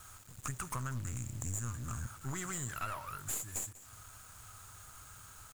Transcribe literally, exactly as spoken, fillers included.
plutôt quand même des, des hommes. Hein. Oui, oui, alors c'est...